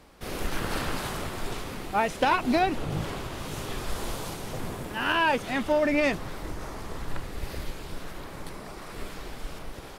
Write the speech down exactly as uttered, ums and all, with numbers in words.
All right, stop, good. Nice, and forward again.